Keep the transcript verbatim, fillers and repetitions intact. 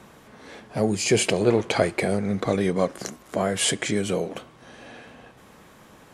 I was just a little tyke, and probably about five, six years old.